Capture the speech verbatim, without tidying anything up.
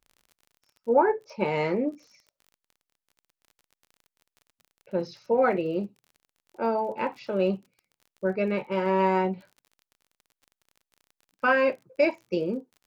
four tenths plus forty. Oh, actually, we're going to add five, fifty